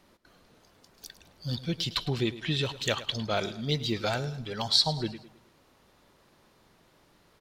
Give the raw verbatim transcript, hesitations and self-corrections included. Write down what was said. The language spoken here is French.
On peut y trouver plusieurs pierres tombales médiévales de l'ensemble du